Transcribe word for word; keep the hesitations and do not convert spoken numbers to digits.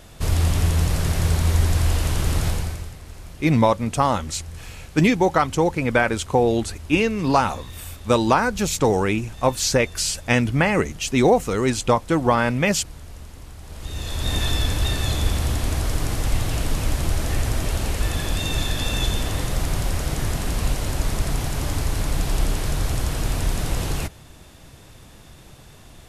In modern times. The new book I'm talking about is called In Love, The Larger Story of Sex and Marriage. The author is Doctor Ryan Mess.